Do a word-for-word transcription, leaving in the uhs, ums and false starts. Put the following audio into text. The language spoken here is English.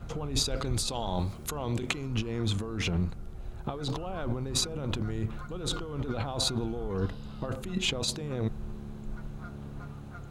twenty-second Psalm from the King James Version. I was glad when they said unto me, Let us go into the house of the Lord. Our feet shall stand